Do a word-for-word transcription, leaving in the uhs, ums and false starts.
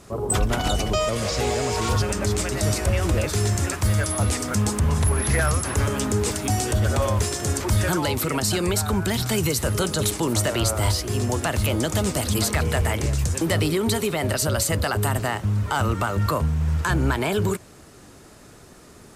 Barcelona ha d'adoptar una sèrie de mesures que les polícies amb la informació més completa i des de tots els punts de vista, perquè no te'n perdis cap detall. De dilluns a divendres a les set de la tarda, al Balcó, amb Manel Bur...